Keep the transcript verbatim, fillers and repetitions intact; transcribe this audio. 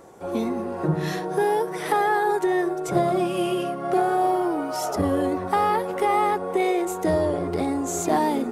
Look how the tables turn. I got this dirt inside.